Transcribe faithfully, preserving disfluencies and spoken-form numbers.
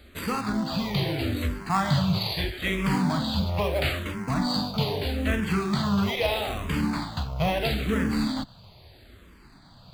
Seven years I am sitting on my super bicycle and jewelry, and I'm dressed